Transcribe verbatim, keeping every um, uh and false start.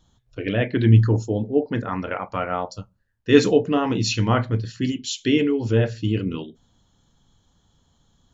Vergelijken we de microfoon ook met andere apparaten. Deze opname is gemaakt met de Philips P nul vijf vier nul.